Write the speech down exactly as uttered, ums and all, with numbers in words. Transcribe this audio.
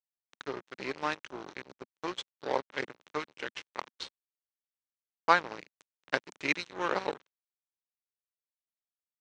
code for the inline tool in the post log item code injection box. Finally, add the data U R L